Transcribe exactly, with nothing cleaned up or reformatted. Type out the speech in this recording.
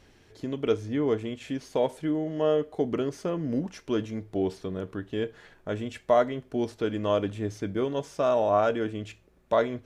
Aqui no Brasil a gente sofre uma cobrança múltipla de imposto, né? Porque a gente paga imposto ali na hora de receber o nosso salário, a gente paga